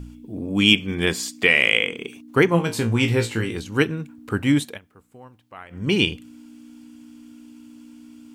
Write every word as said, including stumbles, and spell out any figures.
Weedness Day. Great Moments in Weed History is written, produced, and performed by me,